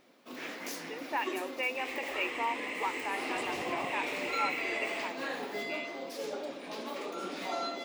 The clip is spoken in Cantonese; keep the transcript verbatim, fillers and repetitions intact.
選擇有遮陰的地方，或帶上能阻隔紫外線的太陽眼鏡。